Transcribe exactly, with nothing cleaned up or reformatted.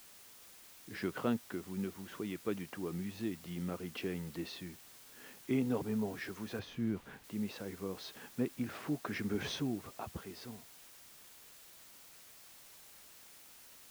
Je crains que vous ne vous soyez pas du tout amusé, dit Mary-Jane déçue. Énormément, je vous assure, dit Miss Ivors, mais il faut que je me sauve à présent.